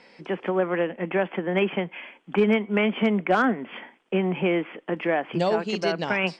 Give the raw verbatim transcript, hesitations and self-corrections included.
just delivered an address to the nation, didn't mention guns in his address. He no, talked he about did not. Praying